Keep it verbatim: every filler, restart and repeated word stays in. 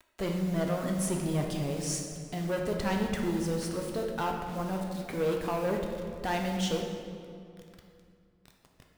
thin metal insignia case, and with the tiny tweezers lifted up one of the gray-colored, diamond-shaped